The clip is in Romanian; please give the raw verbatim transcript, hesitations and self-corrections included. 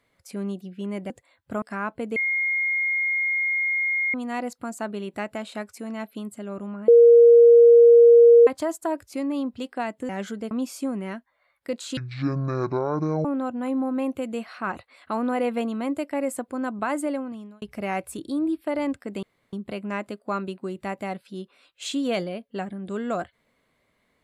acțiunii divine de procape de determina responsabilitatea și acțiunea ființelor umane. Această acțiune implică atât a judeca misiunea, cât și generarea unor noi momente de har, a unor evenimente care să pună bazele unei noi creații, indiferent cât de impregnate cu ambiguitate ar fi și ele la rândul lor.